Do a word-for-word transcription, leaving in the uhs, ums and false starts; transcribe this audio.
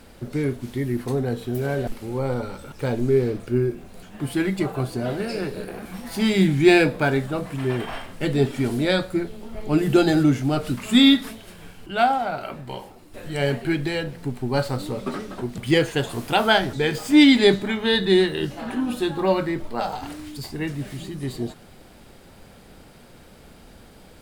On peut écouter le Front National pour pouvoir calmer un peu. Pour celui qui est concerné, s'il vient par exemple, il est infirmière, qu'on lui donne un logement tout de suite, là, bon, il y a un peu d'aide pour pouvoir s'en sortir, pour bien faire son travail. Mais s'il est privé de tous ses droits au départ, ce serait difficile de s'inscrire.